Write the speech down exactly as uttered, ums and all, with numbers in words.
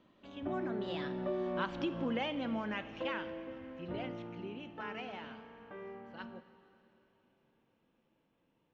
Όχι μόνο μία. Αυτοί που λένε μοναξιά, τη λένε σκληρή παρέα. Θα έχω